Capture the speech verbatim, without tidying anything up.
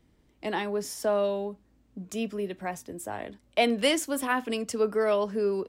And I was so deeply depressed inside. And this was happening to a girl who